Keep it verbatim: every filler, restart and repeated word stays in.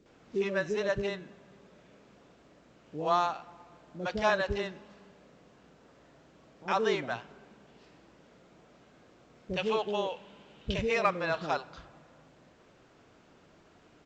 في منزلة ومكانة عظيمة تفوق كثيرا من الخلق.